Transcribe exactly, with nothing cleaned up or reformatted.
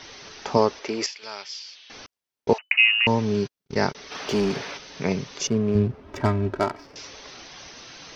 Tortillas, Okonomiyaki, and Chimichangas.